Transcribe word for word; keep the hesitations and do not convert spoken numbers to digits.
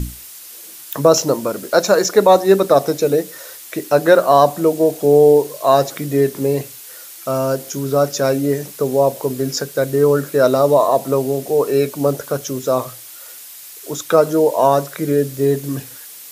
बस नंबर भी। अच्छा, इसके बाद ये बताते चले कि अगर आप लोगों को आज की डेट में चूज़ा चाहिए तो वो आपको मिल सकता है। डे ओल्ड के अलावा आप लोगों को एक मंथ का चूज़ा, उसका जो आज की डेट में